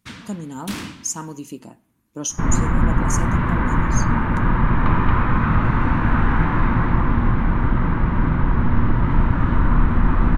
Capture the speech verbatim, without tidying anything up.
El caminal s'ha modificat, però es conserva la placeta amb palmeres.